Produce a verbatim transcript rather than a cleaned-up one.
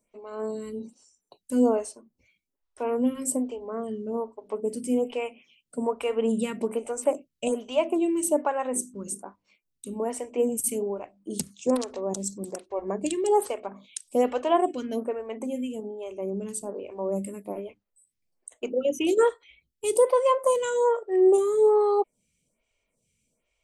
mal, todo eso. Pero no me sentí mal, loco, porque tú tienes que como que brillar, porque entonces el día que yo me sepa la respuesta, yo me voy a sentir insegura y yo no te voy a responder, por más que yo me la sepa, que después te la responda, aunque en mi mente yo diga, mierda, yo me la sabía, me voy a quedar callada. Y tú decís, no, ¿y tu estudiante no? No,